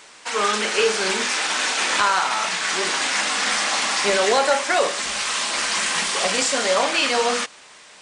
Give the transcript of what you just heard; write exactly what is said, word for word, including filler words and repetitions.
One isn't, uh, you know, waterproof. Additionally, only the